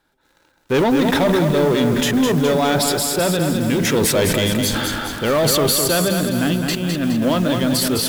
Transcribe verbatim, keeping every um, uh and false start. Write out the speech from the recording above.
They've only covered, though, in two of their last seven neutral site games. They're also seven, nineteen, and one against the